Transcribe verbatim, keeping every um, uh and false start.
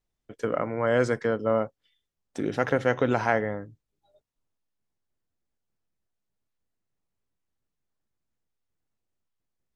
بتبقى مميزة كده، اللي هو تبقي فاكرة فيها كل حاجة يعني.